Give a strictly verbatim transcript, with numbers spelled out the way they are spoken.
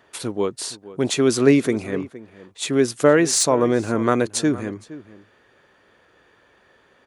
Afterwards, when she was leaving him, she was very solemn in her manner to him.